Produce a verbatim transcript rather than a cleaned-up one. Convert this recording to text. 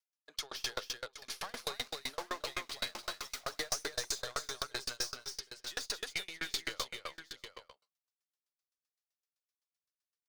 mentorship, and frankly, no real game plan. Our guest today started his business just a few years ago.